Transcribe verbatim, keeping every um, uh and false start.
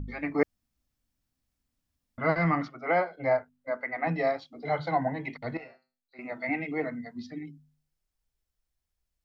Jadi gue emang sebetulnya nggak nggak pengen aja, sebetulnya harusnya ngomongnya gitu aja ya. Jadi nggak pengen nih gue lagi nggak bisa nih.